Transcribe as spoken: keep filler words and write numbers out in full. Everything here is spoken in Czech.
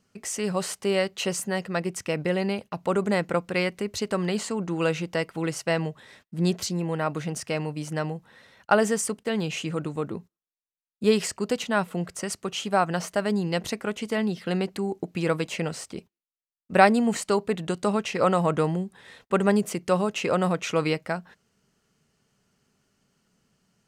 Elixy, hostie, česnek, magické byliny a podobné propriety přitom nejsou důležité kvůli svému vnitřnímu náboženskému významu, ale ze subtilnějšího důvodu. Jejich skutečná funkce spočívá v nastavení nepřekročitelných limitů upírovy činnosti. Brání mu vstoupit do toho či onoho domu, podmanit si toho či onoho člověka,